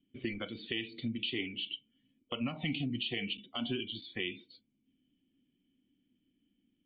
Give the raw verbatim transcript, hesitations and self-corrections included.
everything that is faced can be changed, but nothing can be changed until it is faced.